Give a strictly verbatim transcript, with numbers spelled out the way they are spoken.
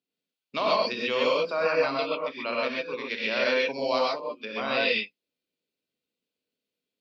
No, yo estaba llamando particularmente porque quería ver cómo va con el tema de,